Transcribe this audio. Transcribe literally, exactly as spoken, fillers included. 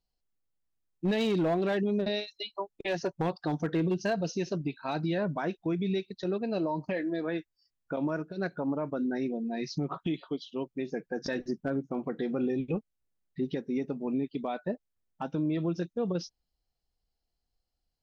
नहीं, long ride में मैं नहीं कहूँ कि ऐसा बहुत कंफर्टेबल सा है, बस ये सब दिखा दिया है। बाइक कोई भी लेके चलोगे ना लॉन्ग राइड में भाई, कमर का ना कमरा बनना ही बनना है, इसमें कोई कुछ रोक नहीं सकता, चाहे जितना भी कंफर्टेबल ले लो। ठीक है, तो ये तो बोलने की बात है। हाँ, तुम ये बोल सकते हो बस।